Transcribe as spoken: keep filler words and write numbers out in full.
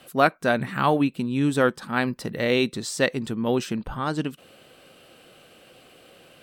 reflect on how we can use our time today to set into motion positive